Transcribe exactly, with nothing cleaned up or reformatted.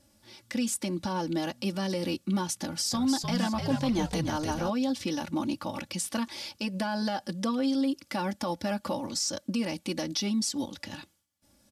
Kristin Palmer e Valerie Masterson erano accompagnate dalla Royal Philharmonic Orchestra e dal D'Oyly Cart Opera Chorus, diretti da James Walker.